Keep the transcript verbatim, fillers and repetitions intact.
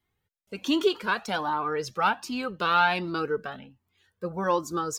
The Kinky Cocktail Hour is brought to you by Motor Bunny, the world's most